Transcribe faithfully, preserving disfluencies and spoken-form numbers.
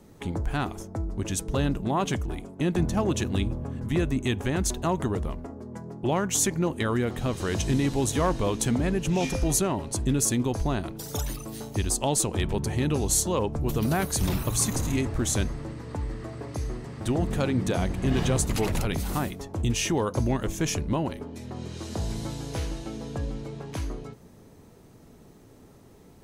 path, which is planned logically and intelligently via the advanced algorithm. Large signal area coverage enables Yarbo to manage multiple zones in a single plan. It is also able to handle a slope with a maximum of sixty-eight percent. Dual cutting deck and adjustable cutting height ensure a more efficient mowing.